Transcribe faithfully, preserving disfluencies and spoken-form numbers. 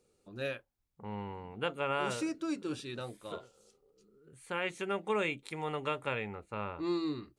ね。うん。だから。教えといてほしい、なんか。最初の頃生き物係のさ、うん。